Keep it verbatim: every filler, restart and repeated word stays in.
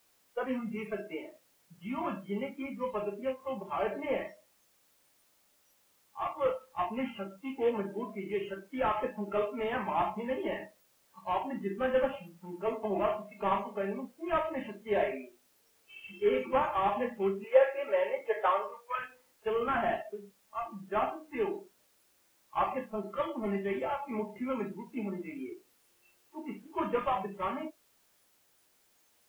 तभी हम जी सकते हैं। जियो जीने की जो पद्धतियां तो भारत में है। आप अपनी शक्ति को मजबूत कीजिए। शक्ति आपके संकल्प में है, मास में नहीं है। आपने जितना ज्यादा संकल्प होगा किसी काम को करने में, उतनी आपने शक्ति आएगी। एक बार आपने सोच लिया कि मैंने चट्टान के ऊपर चलना है, तो आप जा सकते हो। आपके संकल्प होने चाहिए, आपकी मुट्ठी में मजबूती होनी चाहिए। तो किसी को जब आप दिखाने